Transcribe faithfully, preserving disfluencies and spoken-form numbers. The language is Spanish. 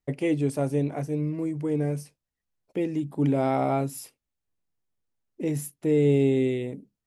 que ellos hacen, hacen muy buenas películas, este,